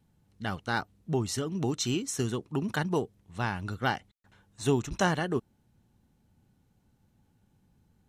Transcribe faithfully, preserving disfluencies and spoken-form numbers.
đào tạo, bồi dưỡng, bố trí, sử dụng đúng cán bộ và ngược lại. Dù chúng ta đã đổi